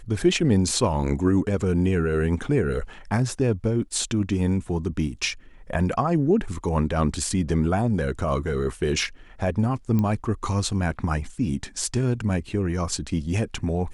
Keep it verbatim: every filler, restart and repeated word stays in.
The fishermen's song grew ever nearer and clearer as their boat stood in for the beach, and I would have gone down to see them land their cargo of fish, had not the microcosm at my feet stirred my curiosity yet more